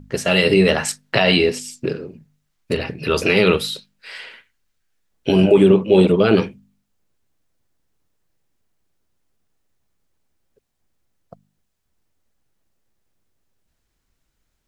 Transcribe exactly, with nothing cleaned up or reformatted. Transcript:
que sale así de las calles de, de la- de los negros, un muy, ur- muy urbano.